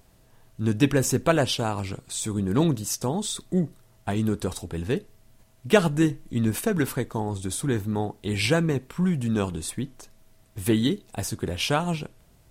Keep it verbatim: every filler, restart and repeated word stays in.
ne déplacez pas la charge sur une longue distance ou à une hauteur trop élevée, gardez une faible fréquence de soulèvement et jamais plus d'une heure de suite, veillez à ce que la charge